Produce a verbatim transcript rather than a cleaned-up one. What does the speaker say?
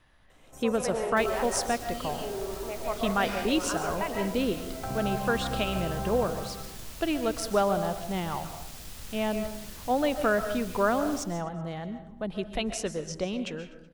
He was a frightful spectacle. He might be so, indeed, when he first came indoors, but he looks well enough now, and only for a few groans now and then when he thinks of his danger.